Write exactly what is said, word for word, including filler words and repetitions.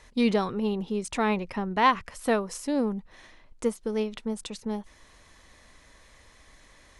"You don't mean he's trying to come back so soon?" disbelieved Mister Smith.